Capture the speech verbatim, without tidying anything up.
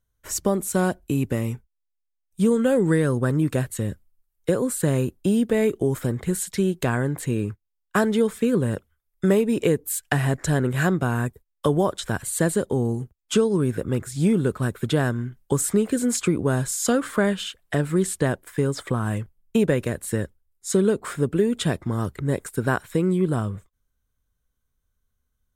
Sponsor eBay. You'll know real when you get it. It'll say eBay Authenticity Guarantee. And you'll feel it. Maybe it's a head-turning handbag, a watch that says it all, jewelry that makes you look like the gem, or sneakers and streetwear so fresh every step feels fly. eBay gets it. So look for the blue check mark next to that thing you love.